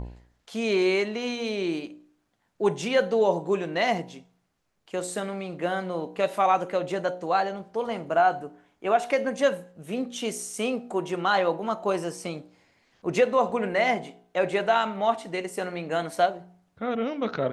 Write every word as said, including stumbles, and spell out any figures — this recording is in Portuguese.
que ele... O dia do Orgulho Nerd, que eu, se eu não me engano, que é falado que é o dia da toalha, eu não tô lembrado. Eu acho que é no dia vinte e cinco de maio, alguma coisa assim. O dia do Orgulho Nerd é o dia da morte dele, se eu não me engano, sabe? Caramba, cara.